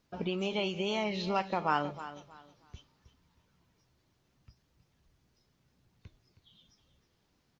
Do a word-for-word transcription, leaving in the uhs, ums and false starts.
La primera idea és la que val.